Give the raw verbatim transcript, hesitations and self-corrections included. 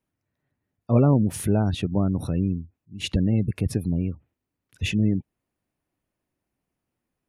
העולם המופלא שבו אנו חיים משתנה בקצב מהיר. השינויים